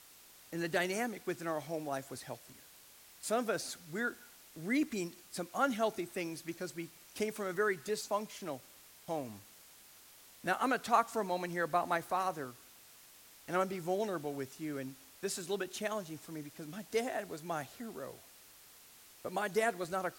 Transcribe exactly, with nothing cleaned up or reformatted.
And the dynamic within our home life was healthier. Some of us, we're reaping some unhealthy things because we came from a very dysfunctional home. Now, I'm going to talk for a moment here about my father, and I'm going to be vulnerable with you. And this is a little bit challenging for me because my dad was my hero. But my dad was not a